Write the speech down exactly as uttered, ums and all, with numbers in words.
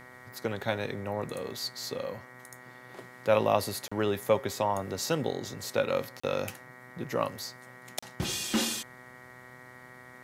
it's going to kind of ignore those. So that allows us to really focus on the cymbals instead of the, the drums.